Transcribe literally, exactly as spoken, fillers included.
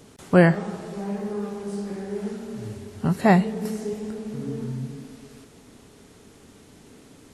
Where? Okay.